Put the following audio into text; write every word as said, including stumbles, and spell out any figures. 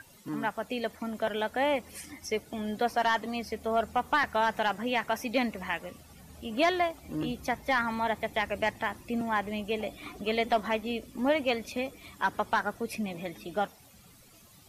हमरा पति ले फोन करलकै से दोसर आदमी से तोहर पापा का तोरा भैया का एक्सीडेंट भए गेल ई गेले ई चाचा हमारा चाचा के बेटा तीनों आदमी गेले गेले तो भाईजी मर गेल छे आ पापा का कुछ नहीं भेल छी।